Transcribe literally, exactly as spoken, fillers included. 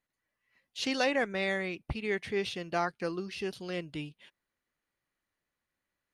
She later married pediatrician Doctor Lucius Lindy.